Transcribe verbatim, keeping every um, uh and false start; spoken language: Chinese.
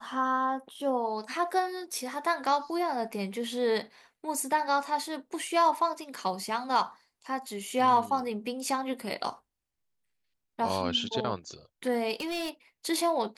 它就它跟其他蛋糕不一样的点就是，慕斯蛋糕它是不需要放进烤箱的，它只需要放嗯，进冰箱就可以了。然后，哦，是这样子。对，因为之前我